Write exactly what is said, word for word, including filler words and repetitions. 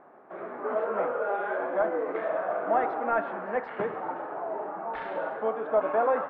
Okay. My explanation, the next bit, foot has got a belly.